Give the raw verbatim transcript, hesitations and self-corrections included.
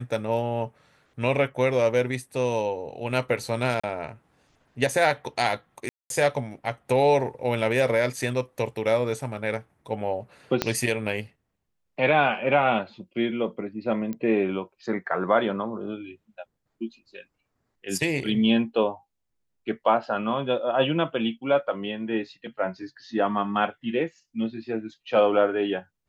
No, no recuerdo haber visto una persona, ya sea, co- a- sea como actor o en la vida real, siendo torturado de esa manera, como lo Pues hicieron ahí. era, era sufrirlo precisamente lo que es el calvario, ¿no? Por eso le dicen la crucis, el, el Sí, sufrimiento que pasa, ¿no? Ya- Hay una película también de cine francés que se llama Mártires, no sé si has escuchado hablar de ella.